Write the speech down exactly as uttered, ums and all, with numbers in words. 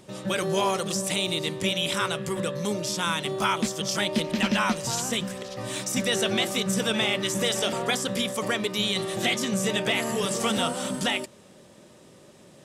Where the water was tainted and Benihana brewed up moonshine and bottles for drinking. Now knowledge is sacred. See, there's a method to the madness. There's a recipe for remedy and legends in the backwoods from the black